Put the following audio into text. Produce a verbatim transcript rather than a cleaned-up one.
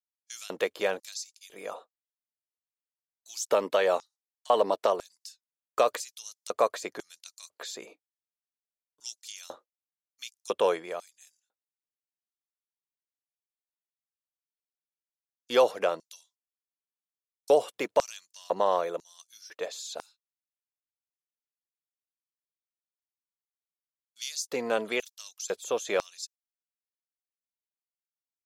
Hyvän tekijän käsikirja. Kustantaja Alma Talent kaksituhattakaksikymmentäkaksi. Lukija Mikko Toiviainen. Johdanto. Kohti parempaa maailmaa yhdessä. Viestinnän virtaukset sosiaalisen